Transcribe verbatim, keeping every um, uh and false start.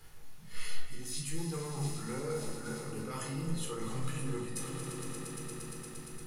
Il est situé dans le de Paris, sur le campus de l'Hôpital.